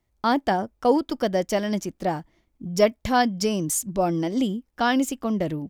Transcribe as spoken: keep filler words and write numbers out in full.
ಆತ ಕೌತುಕದ ಚಲನಚಿತ್ರ ಜಠ್ಟ ಜೇಮ್ಸ್ ಬಾಂಡ್‌ನಲ್ಲಿ ಕಾಣಿಸಿಕೊಂಡರು.